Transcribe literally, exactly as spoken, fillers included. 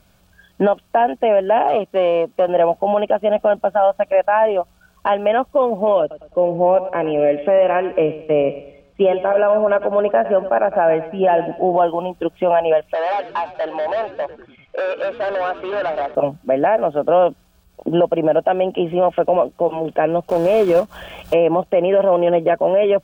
No obstante, ¿verdad? Este, tendremos comunicaciones con el pasado secretario, al menos con J O T, con J O T a nivel federal, este, si entablamos una comunicación para saber si al, hubo alguna instrucción a nivel federal. Hasta el momento, eh, esa no ha sido la razón, ¿verdad? Nosotros lo primero también que hicimos fue como comunicarnos con ellos, eh, hemos tenido reuniones ya con ellos